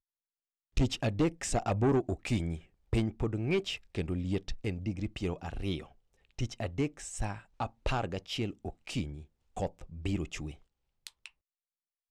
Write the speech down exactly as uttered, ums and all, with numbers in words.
Tich adek sa aboro okinyi, piny pod ng'ich kendo liet en digri piero ariyo. Tich adek sa apar gachiel okinyi, koth biro chwe.